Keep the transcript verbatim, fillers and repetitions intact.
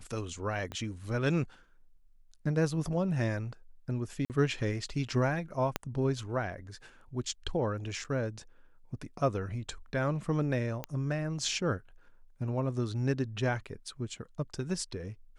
off those rags, you villain!" And as with one hand, and with feverish haste, he dragged off the boy's rags, which tore into shreds, with the other he took down from a nail a man's shirt, and one of those knitted jackets which are up to this day